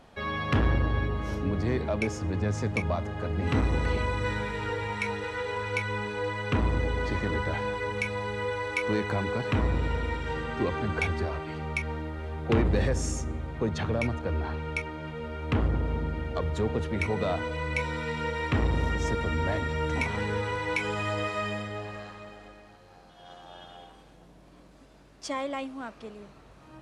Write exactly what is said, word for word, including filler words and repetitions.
मुझे अब इस विजय से तो बात करनी ही होगी। ठीक है बेटा, तू एक काम कर, तू अपने घर जा अभी। कोई बहस, कोई झगड़ा मत करना। अब जो कुछ भी होगा उससे तो मैं निपटूंगा। चाय लाई हूं आपके लिए।